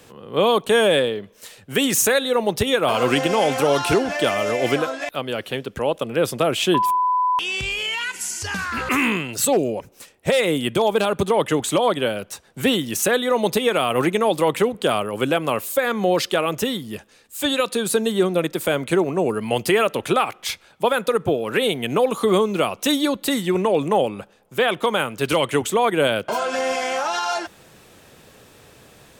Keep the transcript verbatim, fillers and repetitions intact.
Okej. Okay. Vi säljer och monterar originaldragkrokar och vill... Ja, men jag kan ju inte prata när det är sånt här shit. Så, hej, David här på Dragkrokslagret. Vi säljer och monterar originaldragkrokar och vi lämnar fem års garanti. fyra tusen niohundranittiofem kronor, monterat och klart. Vad väntar du på? Ring noll sju hundra tio tio noll noll. Välkommen till Dragkrokslagret.